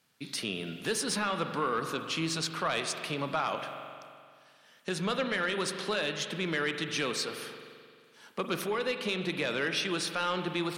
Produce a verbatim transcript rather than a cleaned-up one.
eighteen. This is how the birth of Jesus Christ came about. His mother Mary was pledged to be married to Joseph. But before they came together, she was found to be with